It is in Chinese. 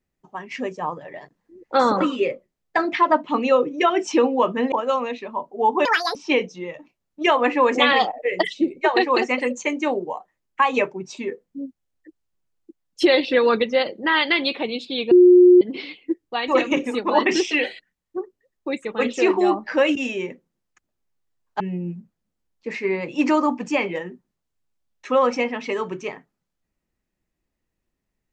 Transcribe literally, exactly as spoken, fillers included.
欢社交的人，嗯，所以当他的朋友邀请我们活动的时候，我会谢绝，要么是我先生一个人去，要么是我先生迁就我，他也不去。确实，我感觉那那你肯定是一个完全不喜欢，是不喜欢社交，我几乎可以，嗯，就是一周都不见人，除了我先生谁都不见。